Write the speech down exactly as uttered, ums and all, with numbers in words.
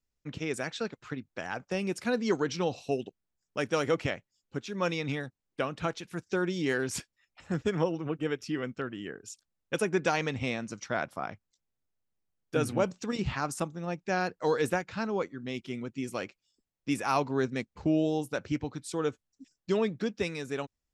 K is actually like a pretty bad thing. It's kind of the original hold. Like they're like, okay, put your money in here. Don't touch it for thirty years. And then we'll, we'll give it to you in thirty years. It's like the diamond hands of TradFi. Does mm-hmm. Web three have something like that? Or is that kind of what you're making with these, like these algorithmic pools that people could sort of, the only good thing is they don't